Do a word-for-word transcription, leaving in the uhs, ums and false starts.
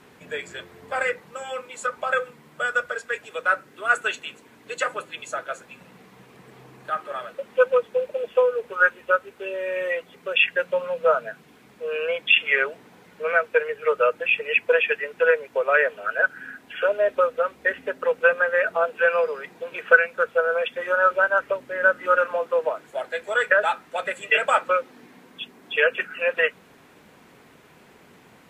exemplu, care nu ni se pare un de perspectivă, dar dumneavoastră știți. De ce a fost trimis acasă din cantonament? Să vă spun cum s-au lucrurile vis-a-vis de echipă și de domnul Ganea. Nici eu nu mi-am permis vreodată și nici președintele Nicolae Manea să ne băgăm peste problemele antrenorului, indiferent că se numește Ionel Ganea sau că era Viorel Moldovan. Foarte corect, ceea, dar poate fi întrebat. Ceea ce ține de